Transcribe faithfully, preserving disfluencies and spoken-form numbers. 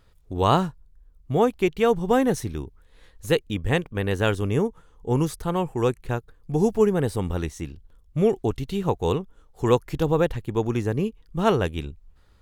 ৱাহ! মই কেতিয়াও ভবাই নাছিলো যে ইভেণ্ট মেনেজাৰজনেও অনুষ্ঠানৰ সুৰক্ষাক বহু পৰিমাণে চম্ভালিছিল। মোৰ অতিথিসকল সুৰক্ষিতভাৱে থাকিব বুলি জানি ভাল লাগিল।